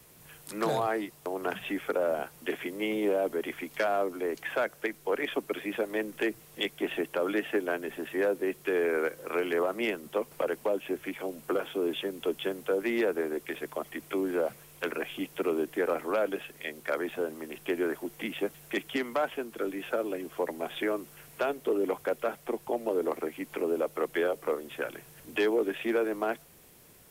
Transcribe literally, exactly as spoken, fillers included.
No claro. hay una cifra definida, verificable, exacta, y por eso precisamente es que se establece la necesidad de este relevamiento, para el cual se fija un plazo de ciento ochenta días desde que se constituya el registro de tierras rurales en cabeza del Ministerio de Justicia, que es quien va a centralizar la información tanto de los catastros como de los registros de la propiedad provinciales. Debo decir además